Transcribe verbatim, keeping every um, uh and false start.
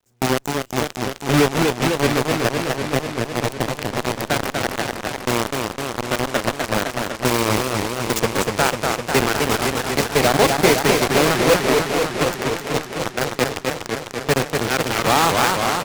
Esperamos que